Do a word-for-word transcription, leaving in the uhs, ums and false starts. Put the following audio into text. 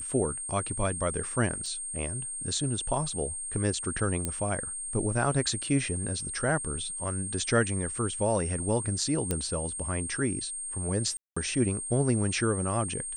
fort occupied by their friends and, as soon as possible, commenced returning the fire, but without execution, as the trappers, on discharging their first volley, had well concealed themselves behind trees, from whence they were shooting only when sure of an object.